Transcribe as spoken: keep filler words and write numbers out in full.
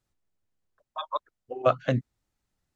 هو